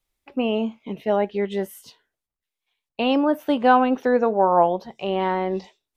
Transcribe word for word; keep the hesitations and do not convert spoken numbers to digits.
me and feel like you're just aimlessly going through the world and